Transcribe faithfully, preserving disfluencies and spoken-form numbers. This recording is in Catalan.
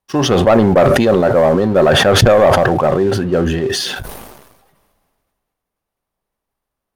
Els recursos es van invertir en l'acabament de la xarxa de ferrocarrils lleugers.